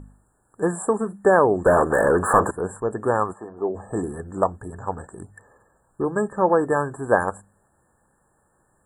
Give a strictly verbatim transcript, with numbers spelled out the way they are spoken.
There's a sort of dell down there in front of us where the ground seems all hilly and lumpy and hummocky. We'll make our way down into that.